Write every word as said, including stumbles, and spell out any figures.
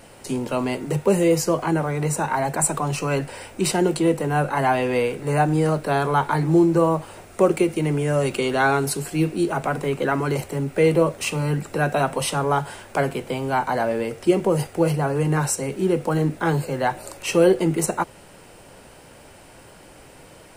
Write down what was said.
síndrome. Después de eso, Anna regresa a la casa con Joel y ya no quiere tener a la bebé. Le da miedo traerla al mundo porque tiene miedo de que la hagan sufrir y aparte de que la molesten, pero Joel trata de apoyarla para que tenga a la bebé. Tiempo después la bebé nace y le ponen Ángela. Joel empieza a